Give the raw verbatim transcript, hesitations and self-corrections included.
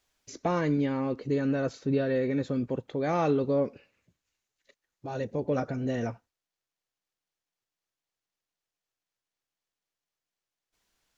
Spagna o che devi andare a studiare, che ne so, in Portogallo, co- vale poco la candela.